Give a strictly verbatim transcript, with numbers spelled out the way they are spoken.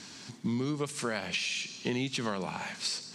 move afresh in each of our lives.